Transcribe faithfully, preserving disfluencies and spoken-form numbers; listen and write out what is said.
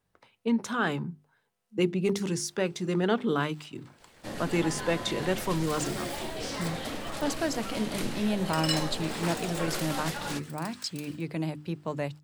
In time, they begin to respect you. They may not like you, but they respect you, and that for me was enough. So I suppose like in, in any environment, you, not everybody's going to like you, right? You, you're going to have people that